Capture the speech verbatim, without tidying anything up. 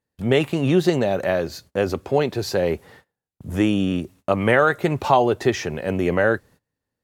making using that as as a point to say the American politician and the American